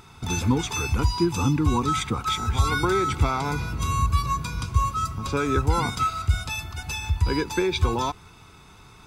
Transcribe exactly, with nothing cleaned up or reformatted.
His most productive underwater structures. On the bridge piling, I'll tell you what, they get fished a lot.